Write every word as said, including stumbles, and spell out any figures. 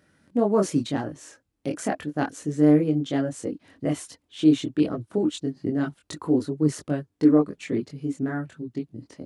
Nor was he jealous, except with that Caesarean jealousy, lest she should be unfortunate enough to cause a whisper derogatory to his marital dignity.